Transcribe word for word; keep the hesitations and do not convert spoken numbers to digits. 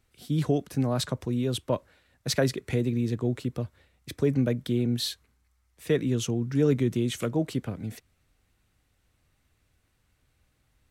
he hoped in the last couple of years. But this guy's got pedigree as a goalkeeper. He's played in big games. thirty years old, really good age for a goalkeeper. I mean,